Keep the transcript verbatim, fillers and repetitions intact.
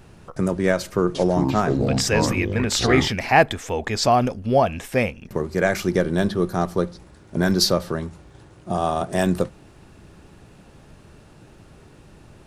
and they'll be asked for a long time. But says the administration had to focus on one thing. Where we could actually get an end to a conflict, an end to suffering, uh, and the